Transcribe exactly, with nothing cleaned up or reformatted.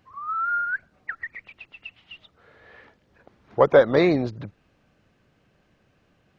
What that means,